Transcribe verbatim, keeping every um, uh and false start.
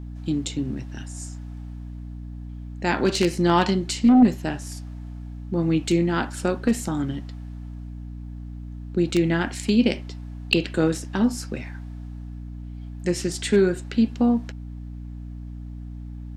in tune with us. That which is not in tune with us, when we do not focus on it, we do not feed it, it goes elsewhere. This is true of people,